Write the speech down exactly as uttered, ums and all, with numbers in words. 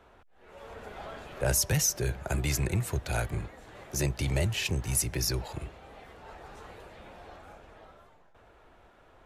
Das Beste an diesen Infotagen sind die Menschen, die sie besuchen.